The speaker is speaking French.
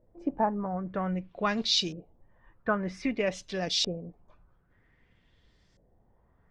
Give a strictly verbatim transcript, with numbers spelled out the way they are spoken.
principalement dans le Guangxi, dans le sud-est de la Chine.